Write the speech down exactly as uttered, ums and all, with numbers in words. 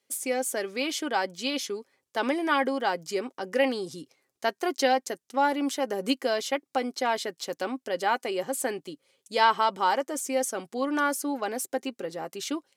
स्य सर्वेषु राज्येषु तमिळुनाडुराज्यम् अग्रणीः, तत्र च चत्वारिंशदधिक षट्पञ्चाशत्शतं प्रजातयः सन्ति, याः भारतस्य सम्पूर्णासु वनस्पतिप्रजातिषु